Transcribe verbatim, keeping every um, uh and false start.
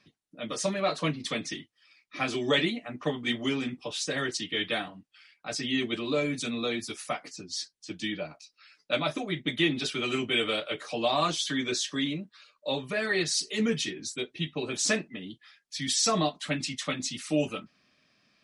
Um, but something about twenty twenty has already and probably will in posterity go down as a year with loads and loads of factors to do that. Um, I thought we'd begin just with a little bit of a, a collage through the screen of various images that people have sent me to sum up twenty twenty for them.